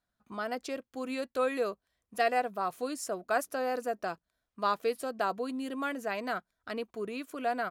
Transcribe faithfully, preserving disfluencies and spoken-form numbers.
तापमानाचेर पुरयो तळ्ळ्यो जाल्यार वाफूय सवकास तयार जाता, वाफेचो दाबूय निर्माण जायना आनी पुरीय फुलना.